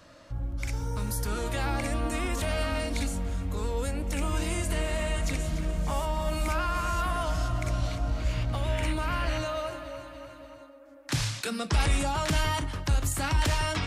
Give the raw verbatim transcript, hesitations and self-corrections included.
I'm still got in these trenches, going through these ditches on my own, oh my Lord. Got my body all night upside down,